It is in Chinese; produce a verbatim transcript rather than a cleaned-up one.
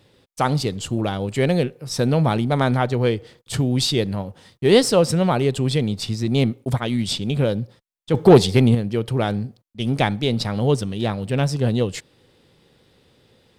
彰显出来，我觉得那个神通法力慢慢它就会出现哦。有些时候神通法力的出现，你其实你也无法预期，你可能就过几天，你可能就突然灵感变强了或怎么样。我觉得那是一个很有趣。